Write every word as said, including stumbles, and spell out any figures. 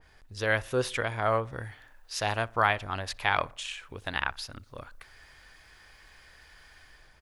Zarathustra, however, sat upright on his couch with an absent look.